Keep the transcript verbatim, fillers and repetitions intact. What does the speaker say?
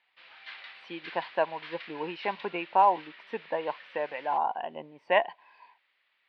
السيد اللي كنحترمو بزاف اللي هو هشام حذيفه، واللي كتب داير كتاب على على النساء.